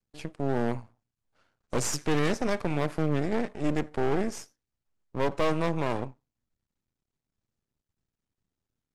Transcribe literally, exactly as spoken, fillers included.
tipo, essa experiência, né, como uma formiga e depois voltar ao normal.